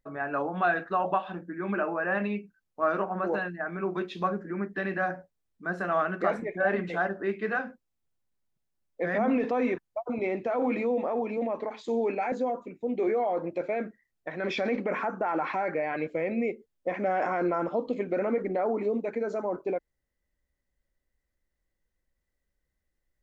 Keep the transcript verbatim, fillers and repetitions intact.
يعني لو هم هيطلعوا بحر في اليوم الاولاني وهيروحوا هو مثلا يعملوا بيتش باجي في اليوم التاني ده مثلا، او يا هنطلع ابني سفاري مش افهمني، عارف ايه كده. افهمني فاهمني؟ طيب افهمني. انت اول يوم اول يوم هتروح سوهو، اللي عايز يقعد في الفندق يقعد، انت فاهم؟ احنا مش هنجبر حد على حاجه يعني، فاهمني؟ احنا هن- هنحط في البرنامج ان اول يوم ده كده زي ما قلت لك.